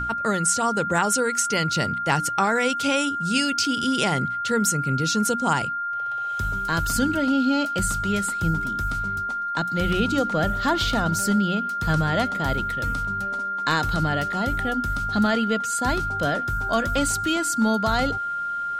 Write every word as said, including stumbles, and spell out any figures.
or install the browser extension. That's R A K U T E N. Terms and conditions apply. आप सुन रहे हैं S B S Hindi. अपने radio पर हर शाम सुनिए हमारा कार्यक्रम। आप हमारा कार्यक्रम हमारी वेबसाइट पर और एस बी एस मोबाइल